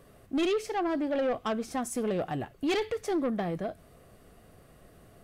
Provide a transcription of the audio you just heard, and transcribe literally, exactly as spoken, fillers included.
നിരീശ്വരവാദികളെയോ അവിശ്വാസികളെയോ അല്ല. ഇരട്ടച്ചങ്കുണ്ടായത്